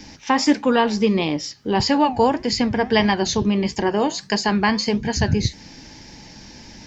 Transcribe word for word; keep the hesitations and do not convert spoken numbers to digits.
Fa circular els diners. La seua cort és sempre plena de subministradors que se'n van sempre satisfets.